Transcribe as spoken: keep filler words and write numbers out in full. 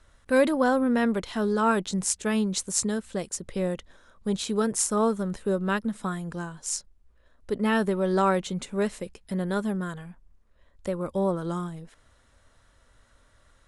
Gerda well remembered how large and strange the snowflakes appeared when she once saw them through a magnifying glass. But now they were large and terrific in another manner. They were all alive.